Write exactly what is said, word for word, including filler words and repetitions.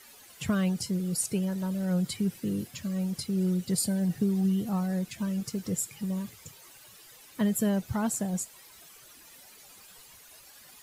trying to stand on our own two feet, trying to discern who we are, trying to disconnect. And it's a process.